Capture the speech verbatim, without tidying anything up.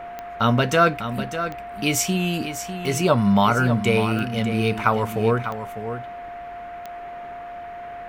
Um, but Doug, um, but Doug, is he is he is he a modern, is he a modern day N B A power forward? Power forward?